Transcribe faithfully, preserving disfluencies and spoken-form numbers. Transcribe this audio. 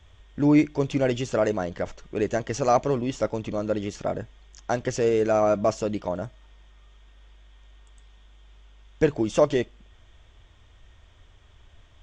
lui continua a registrare Minecraft. Vedete, anche se l'apro lui sta continuando a registrare, anche se la abbasso l'icona. Per cui so che